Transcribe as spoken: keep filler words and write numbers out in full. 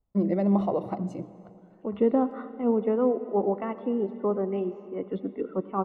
你那边那么好的环境。我觉得，哎，我觉得我我刚才听你说的那一些，就是比如说跳